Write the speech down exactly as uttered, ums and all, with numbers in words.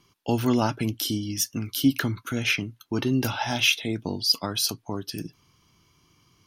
Overlapping keys and key compression within the hash tables are supported.